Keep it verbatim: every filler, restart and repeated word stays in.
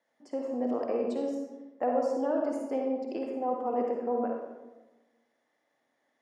Middle Ages, there was no distinct ethno-political